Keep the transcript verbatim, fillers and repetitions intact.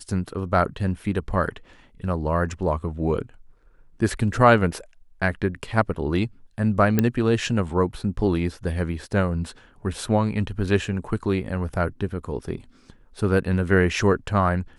distance of about ten feet apart in a large block of wood. This contrivance acted capitally, and by manipulation of ropes and pulleys the heavy stones were swung into position quickly and without difficulty, so that in a very short time